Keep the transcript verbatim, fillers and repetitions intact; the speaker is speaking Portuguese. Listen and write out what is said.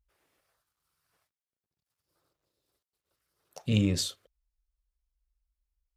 Isso.